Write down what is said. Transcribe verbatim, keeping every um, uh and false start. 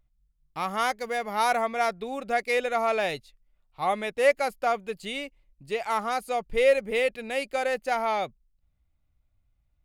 अहाँक व्यवहार हमरा दूर धकेल रहल अछि। हम एतेक स्तब्ध छी जे अहाँसँ फेर भेँट नहि करय चाहब।